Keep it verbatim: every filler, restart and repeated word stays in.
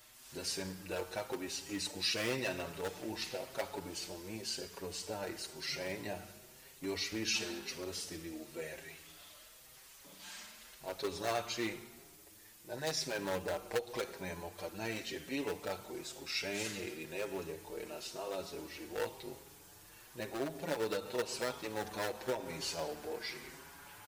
da, se, da kako bi iskušenja nam dopušta, kako bismo mi se kroz ta iskušenja još više učvrstili u veri. A to znači da ne smemo da pokleknemo kad naiđe bilo kakvo iskušenje ili nevolje koje nas nalaze u životu, nego upravo da to shvatimo kao promisao Božiju.